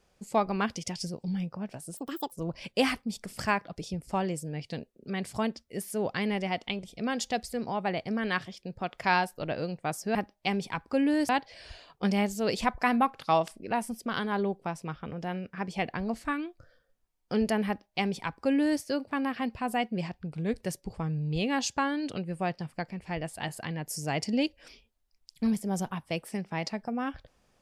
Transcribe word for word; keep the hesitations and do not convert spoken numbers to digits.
vorgemacht. Ich dachte so, oh mein Gott, was ist das jetzt so? Er hat mich gefragt, ob ich ihm vorlesen möchte. Und mein Freund ist so einer, der hat eigentlich immer einen Stöpsel im Ohr, weil er immer Nachrichten-Podcast oder irgendwas hört. Hat er mich abgelöst hat und er hat so, ich habe keinen Bock drauf. Lass uns mal analog was machen. Und dann habe ich halt angefangen und dann hat er mich abgelöst irgendwann nach ein paar Seiten. Wir hatten Glück. Das Buch war mega spannend und wir wollten auf gar keinen Fall, dass es einer zur Seite legt. Und wir haben es immer so abwechselnd weitergemacht.